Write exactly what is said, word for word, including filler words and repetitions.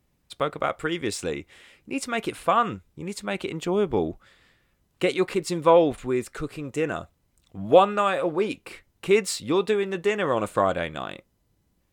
spoke about previously. You need to make it fun. You need to make it enjoyable. Get your kids involved with cooking dinner. One night a week. Kids, you're doing the dinner on a Friday night.